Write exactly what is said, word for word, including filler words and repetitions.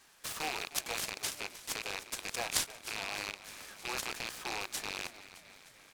forward to getting the things to the, to the desk. You know, I'm always looking forward to